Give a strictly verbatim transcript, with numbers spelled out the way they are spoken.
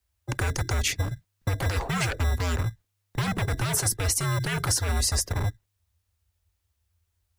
Это точно. Да хуже, Вару. Он попытался спасти не только свою сестру.